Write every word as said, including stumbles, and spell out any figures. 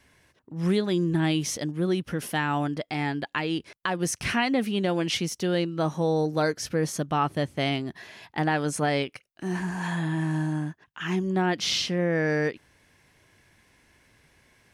really nice and really profound. And I I was kind of, you know, when she's doing the whole Larkspur Sabatha thing, and I was like, uh, I'm not sure.